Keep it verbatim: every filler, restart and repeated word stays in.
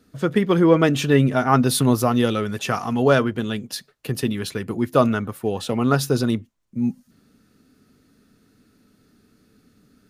For people who are mentioning uh, Anderson or Zaniolo in the chat, I'm aware we've been linked continuously, but we've done them before. So unless there's any